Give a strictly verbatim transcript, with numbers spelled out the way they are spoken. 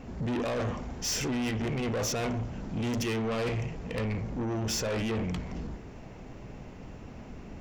B R Srinivasan, Lee Jae Wei, and Wu Tsai Yen.